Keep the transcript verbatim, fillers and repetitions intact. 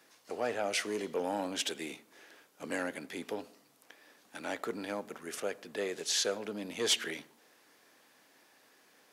The White House really belongs to the American people, and I couldn't help but reflect a day that's seldom in history